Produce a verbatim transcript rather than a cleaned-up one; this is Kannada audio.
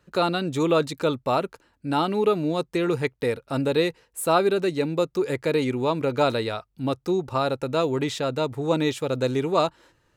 ನಂದನಕಾನನ್ ಝೂಲಾಜಿಕಲ್ ಪಾರ್ಕ್, ನಾನೂರ ಮೂವತ್ತೇಳು ಹೆಕ್ಟೇರ್ ಅಂದರೆ ಸಾವಿರದ ಎಂಬತ್ತು ಎಕರೆ ಇರುವ ಮೃಗಾಲಯ ಮತ್ತು ಭಾರತದ ಒಡಿಶಾದ ಭುವನೇಶ್ವರದಲ್ಲಿರುವ